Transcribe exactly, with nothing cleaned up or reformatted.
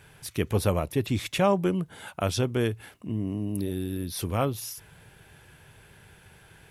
pozałatwiać i chciałbym, ażeby Suwałcy